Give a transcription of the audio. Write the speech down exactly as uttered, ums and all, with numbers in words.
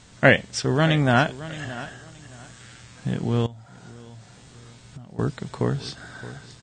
Alright, so running that, it will not work, of course.